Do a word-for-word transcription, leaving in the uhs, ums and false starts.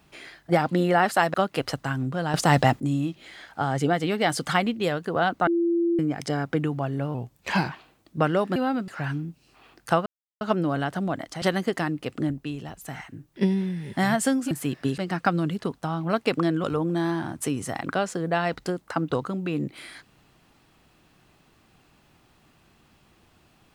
อยากมีไลฟ์สไตล์ก็เก็บสตังค์เพื่อไลฟ์สไตล์แบบนี้เอ่อสิว่าจะยกอย่างสุดท้ายนิดเดียวก็คือว่าตอนนึงอยากจะไปดูบอลโลกค่ะบอลโลกมันว่ามันครั้งเขาก็คำนวณแล้วทั้งหมดอ่ะฉะนั้นคือการเก็บเงินปีละแสนนะซึ่งสี่ปีเป็นการคำนวณที่ถูกต้องแล้วเก็บเงินล่วงหน้าสี่แสนก็ซื้อได้ทำตั๋วเครื่องบิน